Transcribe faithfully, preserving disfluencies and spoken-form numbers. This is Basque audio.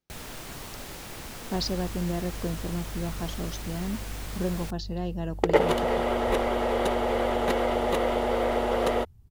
Fase baten beharrezko informazioa jaso ostean, hurrengo fasera igaroko lirateke.